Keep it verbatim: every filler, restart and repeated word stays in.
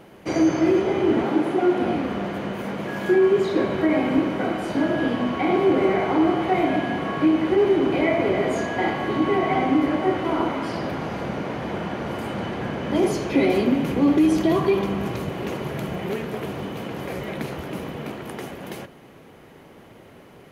Completely non-smoking. Please refrain from smoking anywhere on the train, including areas at either end of the cars. This train will be stopping.